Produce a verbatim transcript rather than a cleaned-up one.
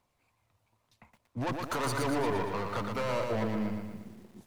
Вот к разговору, когда он